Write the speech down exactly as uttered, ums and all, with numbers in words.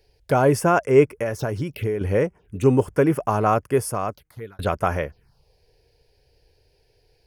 کائسا ایک ایسا ہی کھیل ہے جو مختلف آلات کے ساتھ کھیلا جاتا ہے۔